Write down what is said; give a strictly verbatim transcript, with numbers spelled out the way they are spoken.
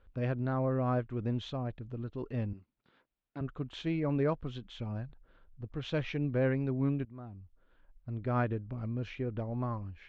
They had now arrived within sight of the little inn, and could see on the opposite side the procession bearing the wounded man, and guided by Monsieur d'Arminges.